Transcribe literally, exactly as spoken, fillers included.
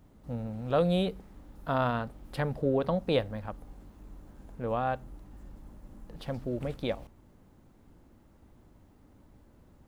แล้วงี้แชมพูต้องเปลี่ยนไหมครับหรือว่าแชมพูไม่เกี่ยว